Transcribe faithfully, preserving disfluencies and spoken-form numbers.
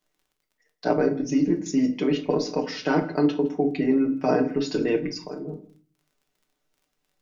Dabei besiedelt sie durchaus auch stark anthropogen beeinflusste Lebensräume.